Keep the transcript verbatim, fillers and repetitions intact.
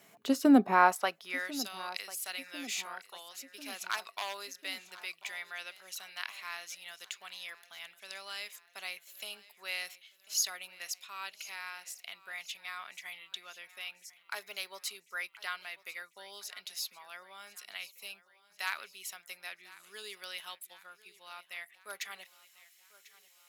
Just in the past, like, year or so is setting those short goals because I've always been the big dreamer, the person that has, you know, the twenty year plan for their life. But I think with starting this podcast and branching out and trying to do other things, I've been able to break down my bigger goals into smaller ones. And I think that would be something that would be really, really helpful for people out there who are trying to